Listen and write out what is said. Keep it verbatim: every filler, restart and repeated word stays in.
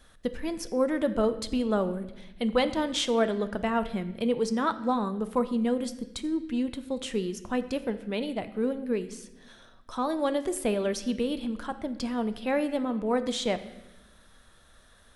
The prince ordered a boat to be lowered and went on shore to look about him, and it was not long before he noticed the two beautiful trees, quite different from any that grew in Greece. Calling one of the sailors, he bade him cut them down and carry them on board the ship.